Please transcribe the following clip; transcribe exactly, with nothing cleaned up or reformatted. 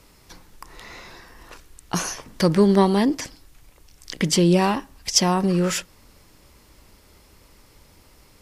To był moment, gdzie ja chciałam już